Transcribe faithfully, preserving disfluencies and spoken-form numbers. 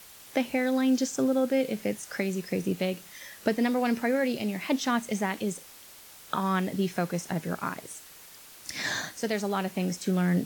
the hairline just a little bit if it's crazy, crazy big. But the number one priority in your headshots is that is on the focus of your eyes. So there's a lot of things to learn